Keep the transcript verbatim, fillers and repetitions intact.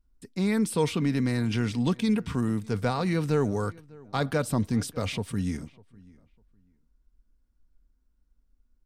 and social media managers looking to prove the value of their work, I've got something special for you.